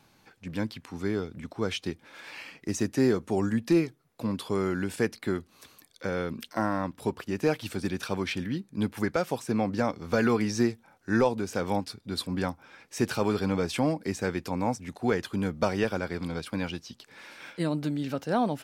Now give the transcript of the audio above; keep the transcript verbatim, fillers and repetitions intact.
du bien qu'ils pouvaient euh, du coup acheter. Et c'était pour lutter contre le fait que euh, un propriétaire qui faisait des travaux chez lui ne pouvait pas forcément bien valoriser lors de sa vente de son bien ses travaux de rénovation, et ça avait tendance du coup à être une barrière à la rénovation énergétique. Et en deux mille vingt et un, on en